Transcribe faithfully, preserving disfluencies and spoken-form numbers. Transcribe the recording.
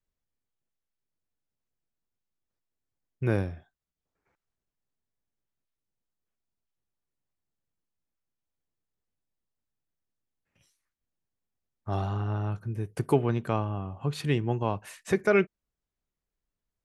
네. 아, 근데 듣고 보니까 확실히 뭔가 색다를